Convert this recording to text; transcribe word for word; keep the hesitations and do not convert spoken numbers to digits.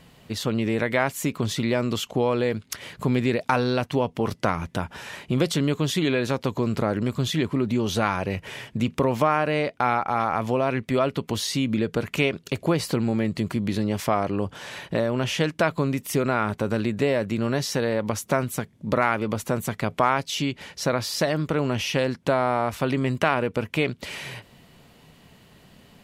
i sogni dei ragazzi consigliando scuole, come dire, alla tua portata. Invece il mio consiglio è l'esatto contrario. Il mio consiglio è quello di osare, di provare a, a, a volare il più alto possibile, perché è questo il momento in cui bisogna farlo. È una scelta condizionata dall'idea di non essere abbastanza bravi, abbastanza capaci, sarà sempre una scelta fallimentare, perché